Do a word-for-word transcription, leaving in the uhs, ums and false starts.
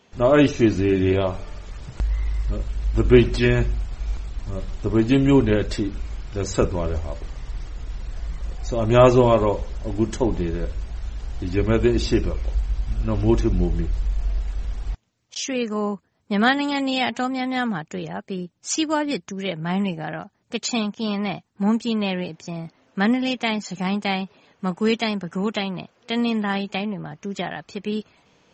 Now I see the area, the Beijing, the Beijing unity, the set what they have. So I'm also a good told it. The method is shapeable. No motive movie. Shuigo, Yamaningani at Omiama Tuyapi, see what you do at Manigaro, Kachankin, Mumpinary Pin, Manily time, Sakai time, Maguetine, Pagodine, Tenin Lai Dynama, Tujara Pipi.